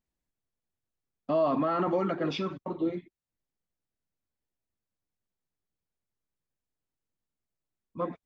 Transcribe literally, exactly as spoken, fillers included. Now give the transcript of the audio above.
اه، ما انا بقول لك انا شايف برضو ايه. ما